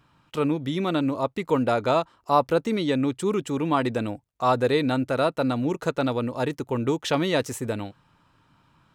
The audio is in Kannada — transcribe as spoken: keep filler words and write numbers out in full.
ಧೃತರಾಷ್ಟ್ರನು ಭೀಮನನ್ನು ಅಪ್ಪಿಕೊಂಡಾಗ ಆ ಪ್ರತಿಮೆಯನ್ನು ಚೂರುಚೂರು ಮಾಡಿದನು, ಆದರೆ ನಂತರ ತನ್ನ ಮೂರ್ಖತನವನ್ನು ಅರಿತುಕೊಂಡು ಕ್ಷಮೆಯಾಚಿಸಿದನು.